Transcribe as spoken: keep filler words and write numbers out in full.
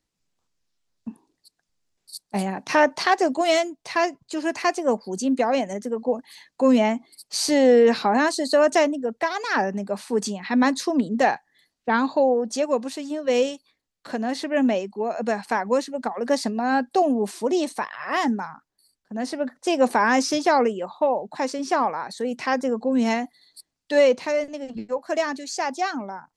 哎呀，他他这个公园，他就说他这个虎鲸表演的这个公公园是好像是说在那个戛纳的那个附近，还蛮出名的。然后结果不是因为可能是不是美国呃不法国是不是搞了个什么动物福利法案嘛？可能是不是这个法案生效了以后快生效了，所以他这个公园对他的那个游客量就下降了。